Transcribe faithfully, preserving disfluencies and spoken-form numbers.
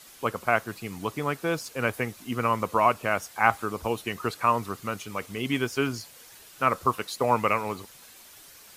like a Packer team looking like this. And I think even on the broadcast after the postgame, Chris Collinsworth mentioned like maybe this is not a perfect storm, but I don't know,